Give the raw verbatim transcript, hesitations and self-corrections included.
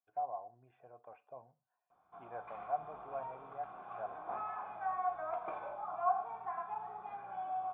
daba un mísero tostón y rezongando su vanería se alejaba.